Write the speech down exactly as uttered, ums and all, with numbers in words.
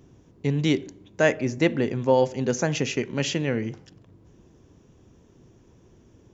Indeed, tech is deeply involved in the censorship machinery.